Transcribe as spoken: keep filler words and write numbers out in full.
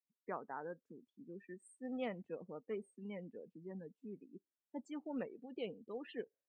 表达的主题就是思念者和被思念者之间的距离，它几乎每一部电影都是